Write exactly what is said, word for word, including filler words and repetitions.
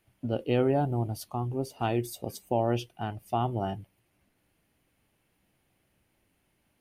The area known as Congress Heights was forest and farmland.